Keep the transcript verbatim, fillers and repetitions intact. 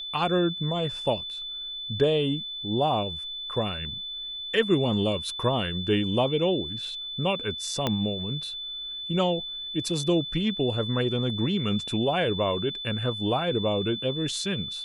uttered my thoughts. They love crime. Everyone loves crime. They love it always, not at some moments. You know, it's as though people have made an agreement to lie about it and have lied about it ever since.